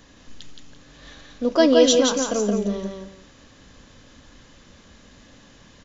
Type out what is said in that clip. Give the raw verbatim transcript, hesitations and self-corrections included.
Ну конечно, остроумная.